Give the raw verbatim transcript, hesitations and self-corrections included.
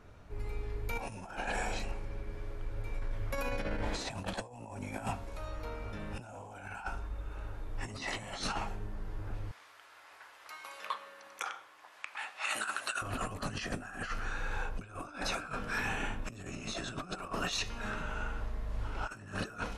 생부도 어머니가 나와라 현실에서 иногда вдруг начинаешь блевать, зависит с возможности, а иногда